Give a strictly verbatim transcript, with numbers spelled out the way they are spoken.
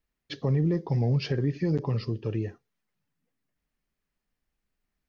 disponible como un servicio de consultoría.